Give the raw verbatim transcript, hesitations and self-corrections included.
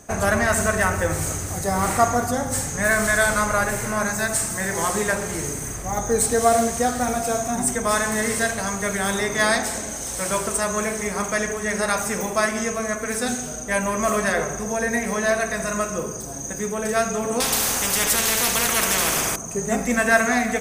घर में असगर जानते हैं उनको। अच्छा, आपका परिचय? मेरा मेरा नाम राजेश कुमार है सर, मेरी भाभी लगती है। तो आप इसके बारे में क्या कहना चाहते हैं? इसके बारे में यही सर कि हम जब यहाँ लेके आए तो डॉक्टर साहब बोले कि हम पहले पूछे सर आपसे हो पाएगी ये ऑपरेशन या नॉर्मल हो जाएगा? तो बोले नहीं हो जाएगा, टेंशन मत लो। तो फिर बोले यार दो ठो इंजेक्शन लेकर ब्लड बढ़ने वाला, तीन तीन हज़ार में